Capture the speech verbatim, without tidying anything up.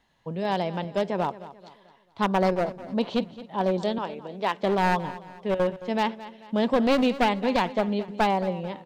โอ้ด้วยอะไรมันก็จะแบบทำอะไรแบบไม่คิดอะไรซะหน่อยเหมือนอยากจะลองอ่ะเธอใช่ไหมเหมือนคนไม่มีแฟนก็อยากจะมีแฟนอะไรอย่างเงี้ย